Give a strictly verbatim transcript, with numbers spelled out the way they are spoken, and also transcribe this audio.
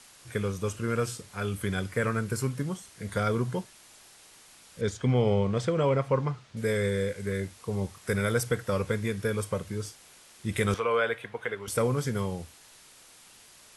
que los dos primeros al final quedaron antes últimos en cada grupo. Es como, no sé, una buena forma de, de como tener al espectador pendiente de los partidos y que no solo vea el equipo que le gusta a uno, sino